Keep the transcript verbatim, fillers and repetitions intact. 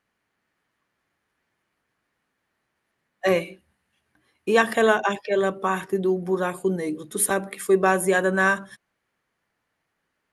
É. E aquela aquela parte do buraco negro, tu sabe que foi baseada na